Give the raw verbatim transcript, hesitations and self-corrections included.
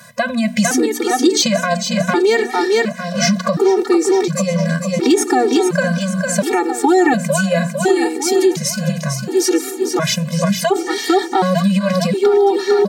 Там не описывается случай, а пример, пример жутко громко и запредельно близко, близко Сафрана-Фойера, где свидетель взрыв башен близнецов в Нью-Йорке.